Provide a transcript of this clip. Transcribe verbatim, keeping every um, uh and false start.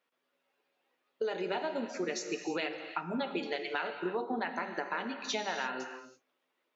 L'arribada d'un foraster cobert amb una pell d'animal provoca un atac de pànic general.